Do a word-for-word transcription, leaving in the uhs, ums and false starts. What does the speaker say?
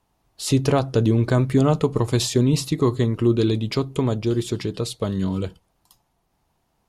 Si tratta di un campionato professionistico che include le diciotto maggiori società spagnole.